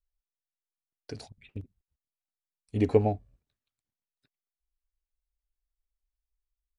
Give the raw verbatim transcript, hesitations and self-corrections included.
T'es tranquille. Il est comment?